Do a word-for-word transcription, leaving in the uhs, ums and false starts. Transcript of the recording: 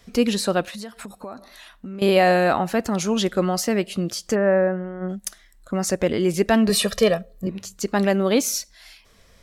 que je saurais plus dire pourquoi. Mais euh, en fait, un jour, j'ai commencé avec une petite... Euh, comment ça s'appelle ? Les épingles de sûreté, là. Les petites épingles à nourrice.